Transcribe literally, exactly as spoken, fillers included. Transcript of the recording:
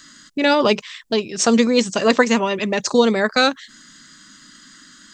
You know, like like some degrees, it's like, like for example, in, in med school in America,